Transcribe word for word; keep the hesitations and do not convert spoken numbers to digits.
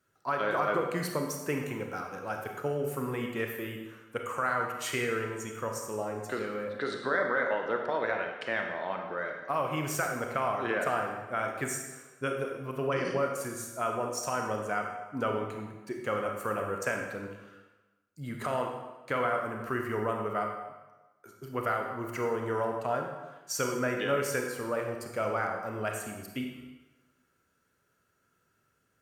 I, I, I've got goosebumps thinking about it, like the call from Lee Giffey, the crowd cheering as he crossed the line to do it. Because Graham Rahal, they probably had a camera on Graham. Oh, he was sat in the car at yeah. the time. Because uh, the, the the way it works is uh, once time runs out, no one can d- go up for another attempt, and you can't go out and improve your run without without withdrawing your old time. So it made yeah. no sense for Rahal to go out unless he was beaten.